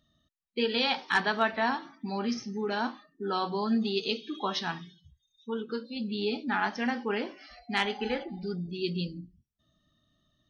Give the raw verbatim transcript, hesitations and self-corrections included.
তেলে আদা বাটা, মরিচ গুঁড়া, লবণ দিয়ে একটু কষান। ফুলকপি দিয়ে নাড়াচাড়া করে নারিকেলের দুধ দিয়ে দিন।